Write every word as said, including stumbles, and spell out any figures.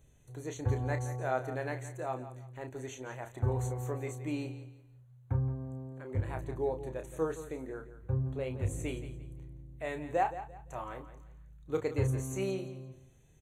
position to the next uh, to the next um, hand position I have to go. So from this B, I'm gonna have to go up to that first finger playing the C, and that time, look at this, the C